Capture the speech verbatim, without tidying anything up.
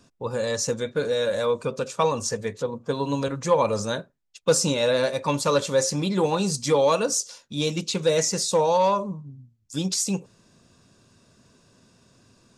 Porra, é, você vê, pe- é, é o que eu tô te falando, você vê pelo, pelo número de horas, né? Tipo assim, é, é como se ela tivesse milhões de horas e ele tivesse só vinte e cinco.